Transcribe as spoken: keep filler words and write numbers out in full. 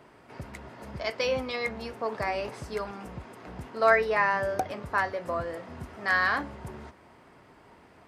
So, ito yung ni-review ko guys, yung L'Oreal Infallible na